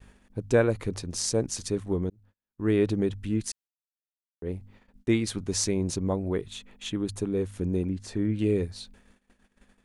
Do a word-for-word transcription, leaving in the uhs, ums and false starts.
a delicate and sensitive woman, reared amid beauty. These were the scenes among which she was to live for nearly two years.